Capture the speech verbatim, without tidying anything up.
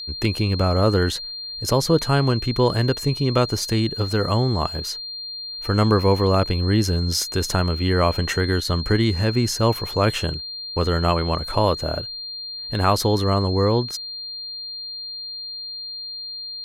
And thinking about others, it's also a time when people end up thinking about the state of their own lives. For a number of overlapping reasons, this time of year often triggers some pretty heavy self-reflection, whether or not we want to call it that. In households around the world,